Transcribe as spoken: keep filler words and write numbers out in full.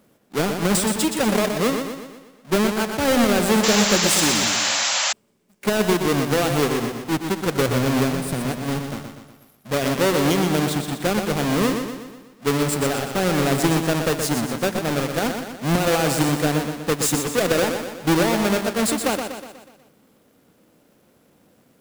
ya, mensucikan Rabbnya dengan apa yang melazimkan tajisim. Kadibun zahirun, itu kebohongan yang sangat nyata. Bahwa engkau ingin mensucikan Tuhanmu dengan segala apa yang melazimkan tajisim. Kata kata mereka, melazimkan tajisim itu adalah bila menetapkan sifat.